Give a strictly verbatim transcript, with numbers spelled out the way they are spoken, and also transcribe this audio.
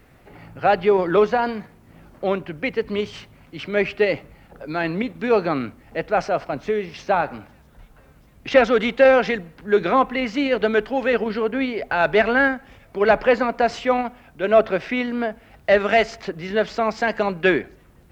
Radio Lausanne und bittet mich, ich möchte meinen Mitbürgern etwas auf Französisch sagen. Chers auditeurs, j'ai le grand plaisir de me trouver aujourd'hui à Berlin pour la présentation de notre film Everest dix-neuf cent cinquante-deux.